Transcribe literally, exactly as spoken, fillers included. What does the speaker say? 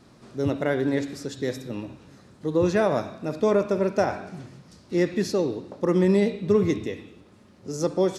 да направи нещо съществено. Продължава на втората врата и е писало: промени другите. Започва